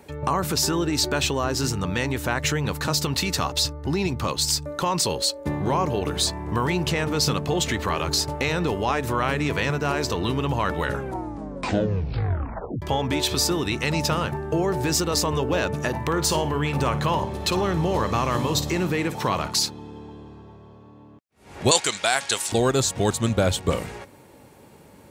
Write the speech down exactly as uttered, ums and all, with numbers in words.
Our facility specializes in the manufacturing of custom T-tops, leaning posts, consoles, rod holders, marine canvas and upholstery products, and a wide variety of anodized aluminum hardware. Palm Beach facility anytime, or visit us on the web at birdsall marine dot com to learn more about our most innovative products. Welcome back to Florida Sportsman Best Boat.